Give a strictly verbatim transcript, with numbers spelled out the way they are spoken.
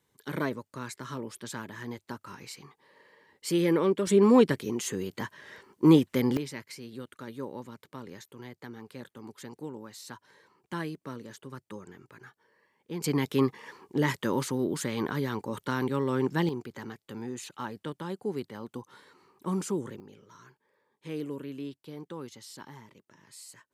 raivokkaasta halusta saada hänet takaisin. Siihen on tosin muitakin syitä, niiden lisäksi, jotka jo ovat paljastuneet tämän kertomuksen kuluessa tai paljastuvat tuonnempana. Ensinnäkin lähtö osuu usein ajankohtaan, jolloin välinpitämättömyys, aito tai kuviteltu, on suurimmillaan, heiluriliikkeen toisessa ääripäässä.